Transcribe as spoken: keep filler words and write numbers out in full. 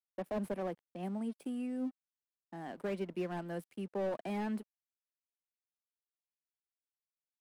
the friends that are like family to you. Uh, great day to be around those people. And